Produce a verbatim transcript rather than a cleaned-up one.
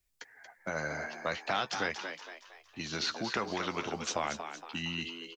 Äh, bei Star Trek, diese Scooter, wo sie mit rumfahren, die